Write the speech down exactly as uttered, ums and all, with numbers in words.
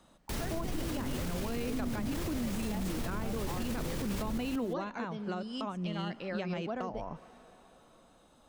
โคตรใหญ่เลยนะเว้ยกับการที่คุณยืนอยู่ได้โดยที่แบบคุณก็ไม่รู้ว่าอ้าวแล้วตอนนี้ยังไงต่อ